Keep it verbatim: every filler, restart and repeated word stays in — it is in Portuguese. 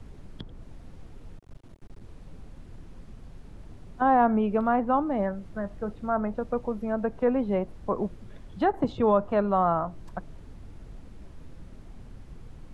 Ai, amiga, mais ou menos, né? Porque ultimamente eu tô cozinhando daquele jeito. Pô, o- Já assistiu aquela.